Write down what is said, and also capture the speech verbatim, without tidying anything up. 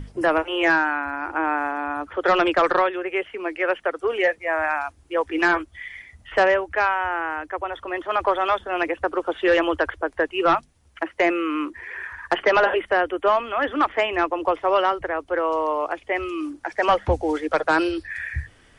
de venir a, a fotre una mica el rotllo, diguéssim, aquí a les tertúlies i a, i a opinar. Sabeu que, que quan es comença una cosa nostra en aquesta professió hi ha molta expectativa. Estem, estem a la vista de tothom, no? És una feina com qualsevol altra, però estem, estem al focus i, per tant,